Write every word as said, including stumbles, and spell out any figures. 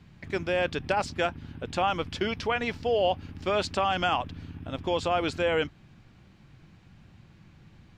Second there to Duska, a time of two twenty-four, first time out. And of course I was there in